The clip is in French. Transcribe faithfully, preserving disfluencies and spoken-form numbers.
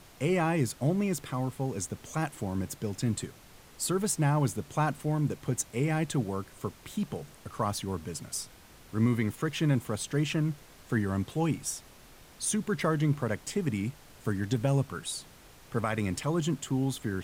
A I is only as powerful as the platform it's built into. ServiceNow is the platform that puts A I to work for people across your business, removing friction and frustration for your employees, supercharging productivity for your developers, providing intelligent tools for your